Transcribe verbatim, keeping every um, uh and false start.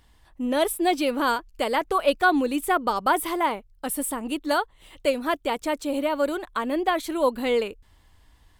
नर्सनं जेव्हा त्याला तो एका मुलीचा बाबा झालाय असं सांगितलं तेव्हा त्याच्या चेहऱ्यावरून आनंदाश्रू ओघळले.